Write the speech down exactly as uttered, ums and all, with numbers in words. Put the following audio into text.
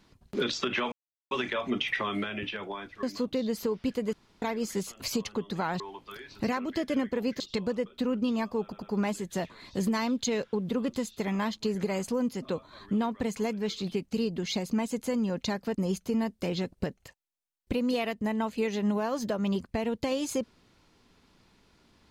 Правителството е да се опита да се справи с всичко това. Работата на правителството ще бъде трудни няколко месеца. Знаем, че от другата страна ще изгрее слънцето, но през следващите три до шест месеца ни очакват наистина тежък път. Премиерът на Нов Южен Уелс Доминик Перотей се